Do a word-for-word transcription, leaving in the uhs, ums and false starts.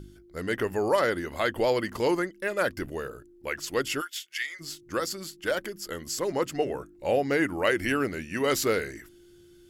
They make a variety of high-quality clothing and activewear, like sweatshirts, jeans, dresses, jackets, and so much more, all made right here in the U S A.